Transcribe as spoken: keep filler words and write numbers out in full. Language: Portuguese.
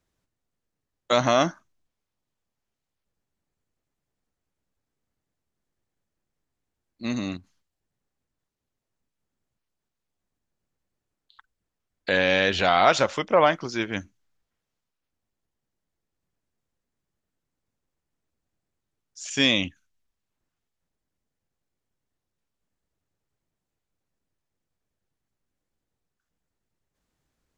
Aham. Uhum. É, já, já fui pra lá, inclusive. Sim.